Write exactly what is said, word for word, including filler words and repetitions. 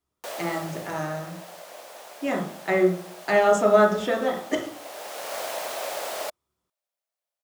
And uh, yeah, I I also wanted to share that.